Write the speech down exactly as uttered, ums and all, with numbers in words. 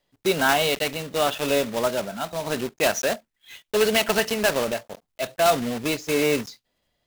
যুক্তি নাই এটা কিন্তু আসলে বলা যাবে না, তোমার কথা যুক্তি আছে। তবে তুমি এক কথা চিন্তা করো, দেখো একটা মুভি সিরিজ